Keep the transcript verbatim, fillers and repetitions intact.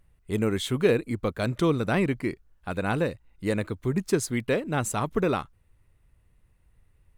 என்னோட சுகர் இப்ப கண்ட்ரோல்ல தான் இருக்கு, அதனால எனக்கு பிடிச்ச ஸ்வீட்ட நான் சாப்பிடலாம்.